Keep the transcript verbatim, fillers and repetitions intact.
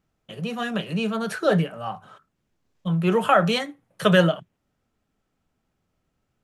每个地方有每个地方的特点了。嗯，比如哈尔滨特别冷。